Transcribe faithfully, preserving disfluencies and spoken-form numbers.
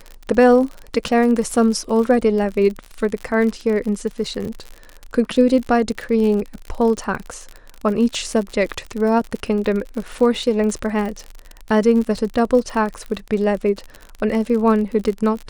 The bill, declaring the sums already levied for the current year insufficient, concluded by decreeing a poll tax on each subject throughout the kingdom of four shillings per head, adding that a double tax would be levied on every one who did not